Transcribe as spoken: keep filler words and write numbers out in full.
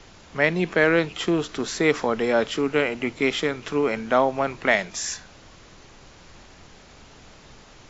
Many parents choose to save for their children's education through endowment plans.